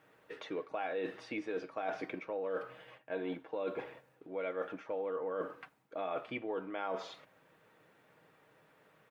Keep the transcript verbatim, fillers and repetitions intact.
to a class. It sees it as a classic controller, and then you plug whatever controller or uh, keyboard and mouse